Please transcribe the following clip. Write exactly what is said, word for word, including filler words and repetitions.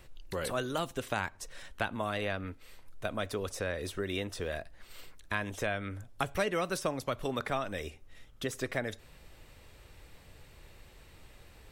Right. So I love the fact that my um, that my daughter is really into it. And um, I've played her other songs by Paul McCartney just to kind of